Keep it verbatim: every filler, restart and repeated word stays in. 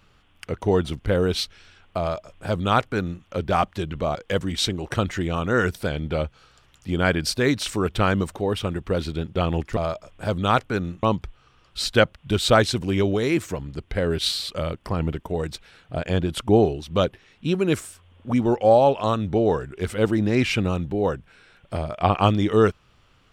Accords of Paris uh, have not been adopted by every single country on earth, and uh, the United States, for a time, of course, under President Donald Trump, uh, have not been. Trump stepped decisively away from the Paris uh, Climate Accords uh, and its goals. But even if we were all on board, if every nation on board uh, on the earth